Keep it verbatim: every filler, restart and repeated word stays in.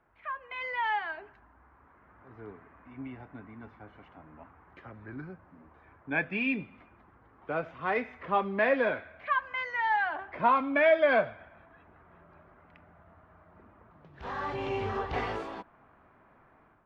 Kamille! Also, irgendwie hat Nadine das falsch verstanden, wa? Kamille? Nadine! Das heißt Kamelle! Kamille! Kamelle!